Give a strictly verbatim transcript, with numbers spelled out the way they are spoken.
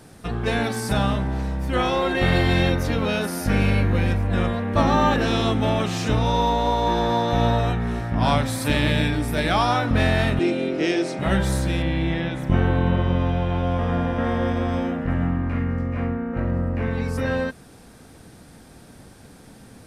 Their song thrown into a sea with no bottom or shore. Our sins, they are many, His mercy is more.